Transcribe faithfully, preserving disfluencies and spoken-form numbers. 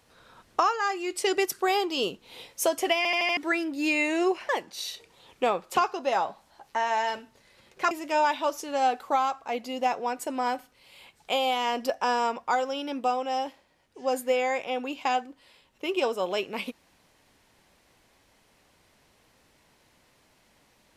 Hola YouTube, it's Brandy. So today I bring you lunch. No, Taco Bell. Um, a couple days ago I hosted a crop. I do that once a month. And um, Arlene and Bona was there, and we had, I think it was a late night.